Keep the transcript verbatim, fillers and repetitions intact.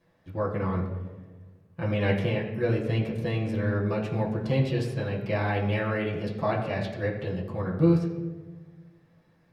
he's working on. I mean, I can't really think of things that are much more pretentious than a guy narrating his podcast script in the corner booth.